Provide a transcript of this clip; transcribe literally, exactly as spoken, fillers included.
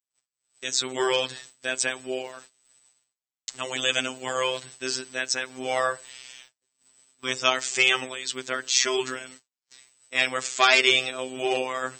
It's a world that's at war. And we live in a world that's at war with our families, with our children. And we're fighting a war